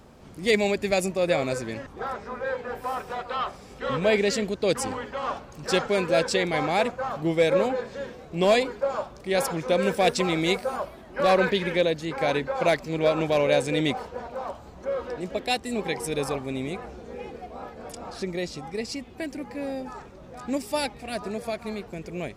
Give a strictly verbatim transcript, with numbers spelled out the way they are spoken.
Ei mă motivează întotdeauna să vin. Mai greșim cu toții. Începând la cei mai mari, guvernul, noi, că îi ascultăm, nu facem nimic, doar un pic de gălăgii care practic nu valorează nimic. Din păcate nu cred că se rezolvă nimic. Și greșit. Greșit pentru că nu fac, frate, nu fac nimic pentru noi.